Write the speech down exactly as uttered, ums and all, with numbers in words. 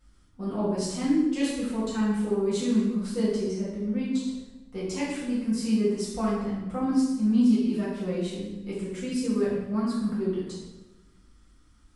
On August tenth, just before time for resuming hostilities had been reached, they tactfully conceded this point and promised immediate evacuation if the treaty were at once concluded.